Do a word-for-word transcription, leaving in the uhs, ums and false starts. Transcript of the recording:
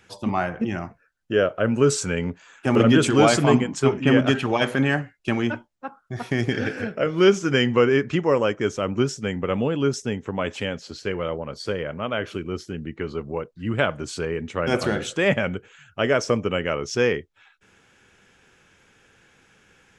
to my, you know. Yeah, I'm listening. Can we get your wife on, until, Can yeah. we get your wife in here? Can we? I'm listening, but it, people are like this. I'm listening, but I'm only listening for my chance to say what I want to say. I'm not actually listening because of what you have to say and trying That's to right. understand. I got something I got to say.